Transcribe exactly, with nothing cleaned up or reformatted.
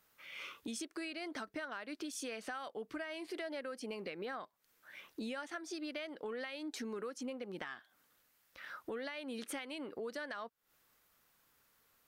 이십구 일은 덕평 알유티씨에서 오프라인 수련회로 진행되며 이어 삼십 일엔 온라인 줌으로 진행됩니다. 온라인 일 차는 오전 아홉